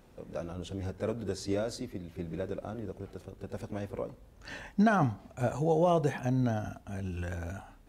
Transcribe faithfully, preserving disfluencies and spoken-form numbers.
أنا نسميها التردد السياسي في في البلاد الآن، إذا كنت تتفق معي في الرأي؟ نعم، هو واضح أن